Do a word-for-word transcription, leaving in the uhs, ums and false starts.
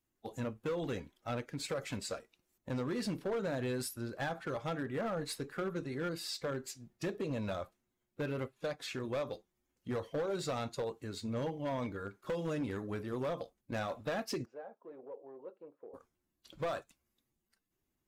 in a building on a construction site. And the reason for that is that after one hundred yards, the curve of the earth starts dipping enough that it affects your level. Your horizontal is no longer collinear with your level. Now, that's exactly what we're looking for. But